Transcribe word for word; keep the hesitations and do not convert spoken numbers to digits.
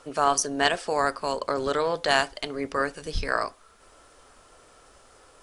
involves a metaphorical or literal death and rebirth of the hero.